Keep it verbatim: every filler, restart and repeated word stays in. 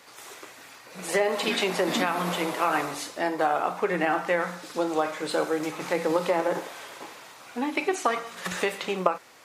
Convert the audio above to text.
Zen Teachings in Challenging Times, and uh, I'll put it out there when the lecture's over, and you can take a look at it. And I think it's like fifteen bucks.